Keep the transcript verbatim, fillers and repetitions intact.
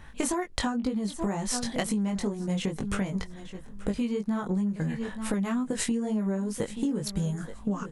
His heart tugged in his breast as he mentally measured the print, but he did not linger, for now the feeling arose that he was being watched.